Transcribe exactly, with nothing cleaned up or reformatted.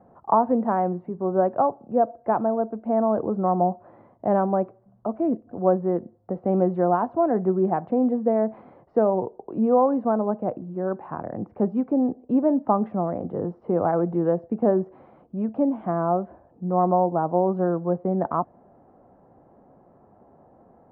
oftentimes people will be like, oh, yep, got my lipid panel, it was normal. And I'm like, okay, was it the same as your last one, or do we have changes there? So you always want to look at your patterns, because you can, even functional ranges too, I would do this, because you can have normal levels or within op-